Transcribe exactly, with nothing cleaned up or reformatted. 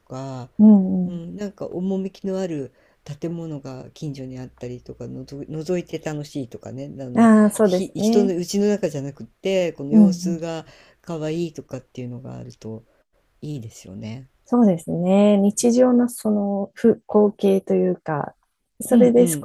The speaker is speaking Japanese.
か、うんうん。うん、なんか趣のある建物が近所にあったりとか、のぞ、覗いて楽しいとかね、あの、ああ、そうでひ、すね。人の家の中じゃなくって、この様子うんうん。が可愛いとかっていうのがあるといいですよね。そうですね。日常のそのふ光景というか、それで少うんうん。